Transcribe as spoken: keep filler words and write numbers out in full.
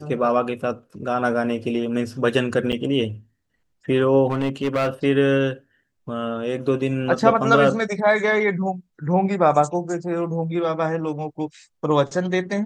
के बाबा के साथ गाना गाने के लिए, मीन्स भजन करने के लिए। फिर वो होने के बाद फिर अ, एक दो दिन अच्छा, मतलब मतलब पंद्रह। इसमें दिखाया गया है ये ढोंग ढोंगी बाबा को, कैसे वो ढोंगी बाबा है लोगों को प्रवचन देते हैं।